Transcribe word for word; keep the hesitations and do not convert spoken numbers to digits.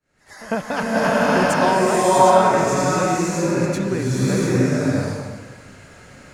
It's all right. It's too late.